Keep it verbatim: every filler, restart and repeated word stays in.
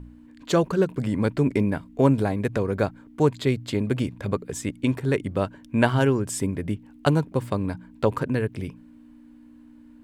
ꯆꯥꯎꯈꯠꯂꯛꯄꯒꯤ ꯃꯇꯨꯡ ꯏꯟꯅ ꯑꯣꯟꯂꯥꯏꯟꯗ ꯇꯧꯔꯒ ꯄꯣꯠ ꯆꯩ ꯆꯦꯟꯕꯒꯤ ꯊꯕꯛ ꯑꯁꯤ ꯏꯟꯈꯠꯂꯛꯏꯕ ꯅꯍꯥꯔꯣꯜꯁꯤꯡꯗꯗꯤ ꯑꯉꯛꯄ ꯐꯪꯅ ꯇꯧꯈꯠꯅꯔꯛꯂꯤ꯫